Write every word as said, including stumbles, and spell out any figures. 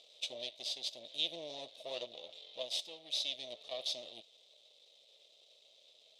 which will make the system even more portable while still receiving approximately